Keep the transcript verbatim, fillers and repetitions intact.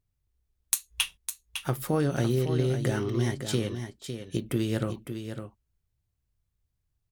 Apwoyo aye lee gang me acel i dwiro.